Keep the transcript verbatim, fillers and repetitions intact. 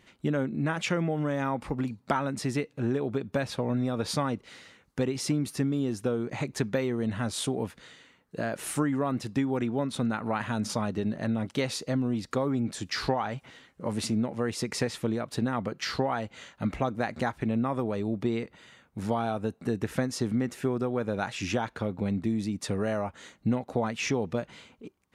You know, Nacho Monreal probably balances it a little bit better on the other side. But it seems to me as though Hector Bellerin has sort of uh, free run to do what he wants on that right-hand side. And, and I guess Emery's going to try, obviously not very successfully up to now, but try and plug that gap in another way, albeit via the, the defensive midfielder, whether that's Xhaka, Guendouzi, Torreira, not quite sure. But